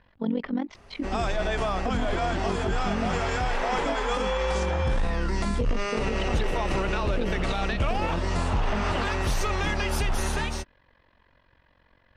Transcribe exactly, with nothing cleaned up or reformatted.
When we commence to ah, ja, nee, maar. Oi, oi, oi, oi, oi, oi, oi, oi, oi. Too far for Ronaldo to think about it. Oh, absolutely sensational.